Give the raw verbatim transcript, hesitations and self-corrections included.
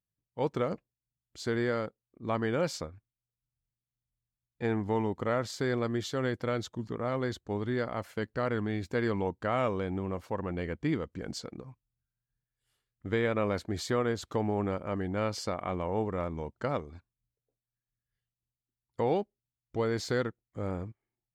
Otra sería la amenaza. Involucrarse en las misiones transculturales podría afectar el ministerio local en una forma negativa, piensan, ¿no? Vean a las misiones como una amenaza a la obra local. O puede ser uh,